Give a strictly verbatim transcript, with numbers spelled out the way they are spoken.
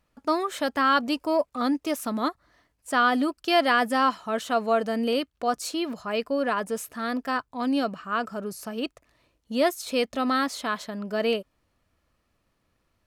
सातौँ शताब्दीको अन्त्यसम्म, चालुक्य राजा हर्षवर्धनले पछि भएको राजस्थानका अन्य भागहरूसहित यस क्षेत्रमा शासन गरे।